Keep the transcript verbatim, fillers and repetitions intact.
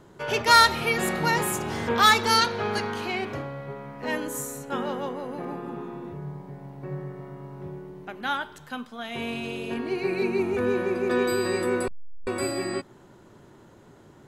He got his quest, I got the kid, and so I'm not complaining.